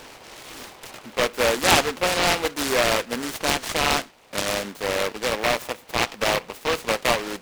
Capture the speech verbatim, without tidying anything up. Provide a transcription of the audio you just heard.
But uh, yeah, I've been playing around with the uh, the new Snapshot, and uh, we got a lot of stuff to talk about. But first of all, I thought we would